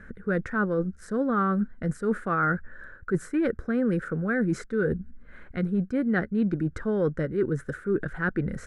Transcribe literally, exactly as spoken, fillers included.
who had traveled so long and so far, could see it plainly from where he stood, and he did not need to be told that it was the fruit of happiness.